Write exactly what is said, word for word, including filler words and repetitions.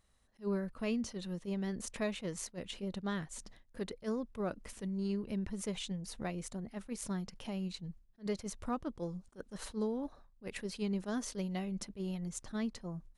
who were acquainted with the immense treasures which he had amassed, could ill brook the new impositions raised on every slight occasion, and it is probable that the flaw, which was universally known to be in his title,